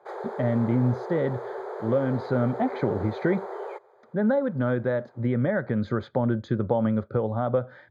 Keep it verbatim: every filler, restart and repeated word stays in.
and instead learned some actual history, then they would know that the Americans responded to the bombing of Pearl Harbor